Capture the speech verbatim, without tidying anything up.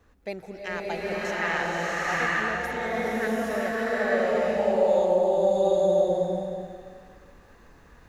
เป็นคุณอาไปหกฉากแล้วเป็นอารมณ์เศร้าทั้งเลย